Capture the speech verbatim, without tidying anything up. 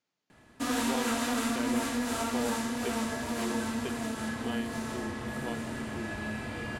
one seven four six two six nine two one two.